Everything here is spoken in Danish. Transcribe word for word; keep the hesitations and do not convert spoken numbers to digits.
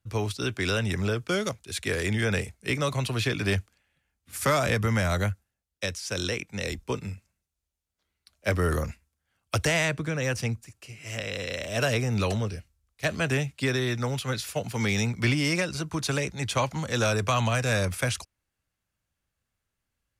postede et billede af en hjemmelavet burger. Det sker i nyerne af. Ikke noget kontroversielt i det. Før jeg bemærker, at salaten er i bunden af burgeren. Og der begynder jeg at tænke, er der ikke en lov mod det? Kan man det? Giver det nogen som helst form for mening? Vil I ikke altid putte salaten i toppen, eller er det bare mig, der er fast?